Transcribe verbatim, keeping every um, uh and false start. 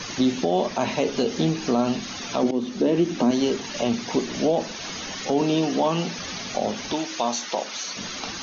Before I had the implant, I was very tired and could walk only one or two bus stops.